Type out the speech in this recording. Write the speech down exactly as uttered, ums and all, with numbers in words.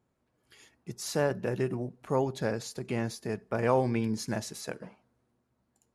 It said that it would protest against it by all means necessary.